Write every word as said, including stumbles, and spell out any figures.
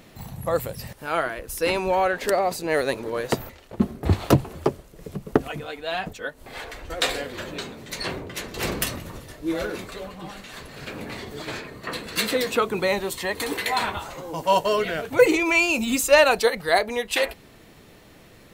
Perfect. All right, same water troughs and everything, boys. Like it like that? Sure. Try whatever you're choosing. We heard. You say you're choking Banjo's chicken? Wow. Oh, no. What do you mean? You said I tried grabbing your chicken?